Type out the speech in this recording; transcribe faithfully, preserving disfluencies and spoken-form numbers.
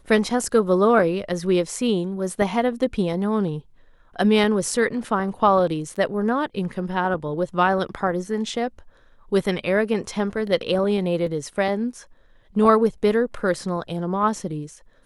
Francesco Valori, as we have seen, was the head of the Piagnoni, a man with certain fine qualities that were not incompatible with violent partisanship, with an arrogant temper that alienated his friends, nor with bitter personal animosities,